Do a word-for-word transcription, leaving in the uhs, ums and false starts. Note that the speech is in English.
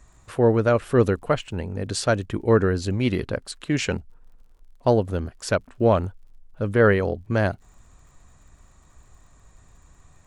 for without further questioning they decided to order his immediate execution, all of them except one, a very old man.